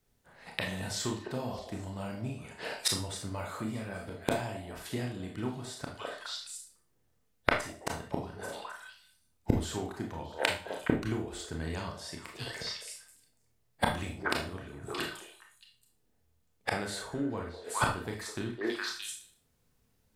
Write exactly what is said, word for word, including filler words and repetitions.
Eller en soldat i någon armé som måste marschera över berg och fjäll i blåsten. Jag tittade på henne. Hon såg tillbaka och blåste mig i ansiktet. Jag blinkade och log. Hennes hår hade växt ut.